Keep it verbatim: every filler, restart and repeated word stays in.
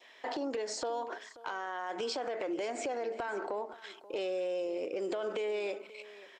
que ingresó a dicha dependencia del banco, eh, en donde